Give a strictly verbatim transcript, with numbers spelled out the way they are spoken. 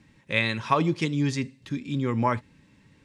and how you can use it to in your market.